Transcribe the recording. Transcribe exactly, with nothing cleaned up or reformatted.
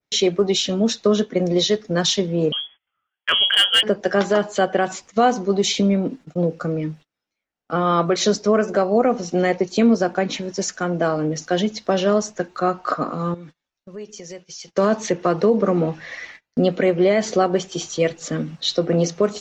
и будущий муж тоже принадлежит к нашей вере. Отказаться от родства с будущими внуками. Большинство разговоров на эту тему заканчиваются скандалами. Скажите, пожалуйста, как выйти из этой ситуации по-доброму, не проявляя слабости сердца, чтобы не испортить